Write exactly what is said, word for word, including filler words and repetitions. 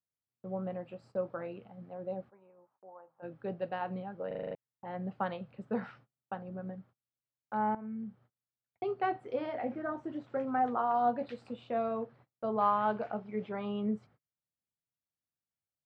the women are just so great, and they're there for you for the good, the bad, and the ugly, and the funny, because they're funny women. Um, I think that's it. I did also just bring my log just to show the log of your drains.